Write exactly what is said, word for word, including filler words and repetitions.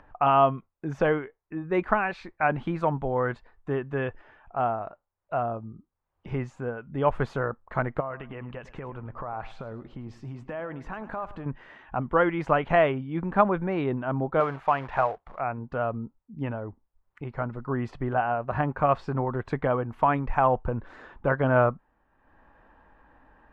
Um, so they crash, and he's on board. The the uh um his the the officer kind of guarding him gets killed in the crash. So he's he's there and he's handcuffed, and and Brody's like, hey, you can come with me, and, and we'll go and find help. And um you know, he kind of agrees to be let out of the handcuffs in order to go and find help, and they're gonna